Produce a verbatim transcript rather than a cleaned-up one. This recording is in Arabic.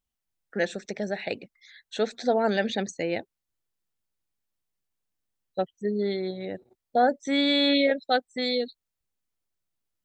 كده شُفت كذا حاجة، شُفت طبعًا لام شمسية. خطير، خطير، خطير.